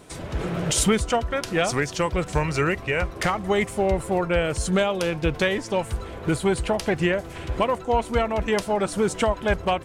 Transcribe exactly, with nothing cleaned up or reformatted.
Swiss chocolate, yeah. Swiss chocolate from Zurich, yeah. Can't wait for, for the smell and the taste of the Swiss chocolate here. But of course we are not here for the Swiss chocolate, but